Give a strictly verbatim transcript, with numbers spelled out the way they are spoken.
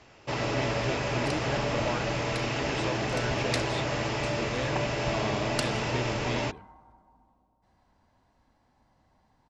I mean, to, to move him to Martin, give yourself a better chance to win, uh, and maybe beat